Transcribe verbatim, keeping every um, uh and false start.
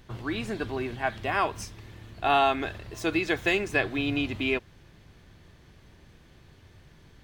reason to believe and have doubts. Um, so these are things that we need to be able